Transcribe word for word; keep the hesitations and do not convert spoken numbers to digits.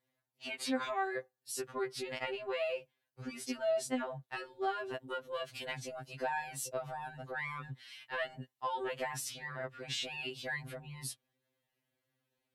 hits your heart, supports you in any way, please do let us know. I love, love, love connecting with you guys over on the gram, and all my guests here appreciate hearing from you.